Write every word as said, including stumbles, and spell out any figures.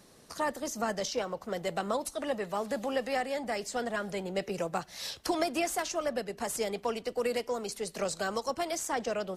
ცხრა დღის ვადაში ამოქმედება. მაუწყებლები ვალდებულები არიან დაიცვან რამდენიმე პირობა. თუ მედია საშუალებები ფასიანი პოლიტიკური რეკლამისთვის დროს გამოყოფენ, ეს საჯაროდ